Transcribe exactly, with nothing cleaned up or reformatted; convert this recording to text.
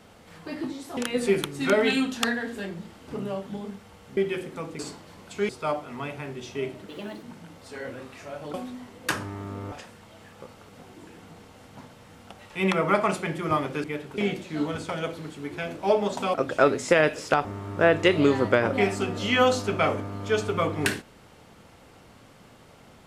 Wait, could you just say it's a very blue Turner thing? Put it off more. Very difficult things. Three stop and my hand is shaking. Begin with. Sir, like try hold. Anyway, we're not going to spend too long at this. Get to the beat. You want to start it up as much as we can. Almost stop. Okay, okay said stop. Well, it did move about. Okay, so just about, just about moving.